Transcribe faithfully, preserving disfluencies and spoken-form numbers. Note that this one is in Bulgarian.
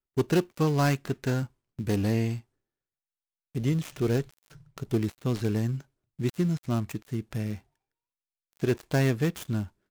Потръпва лайката, белее. Един щурец, като листо зелен, виси на сламчица и пее. Сред тая вечна,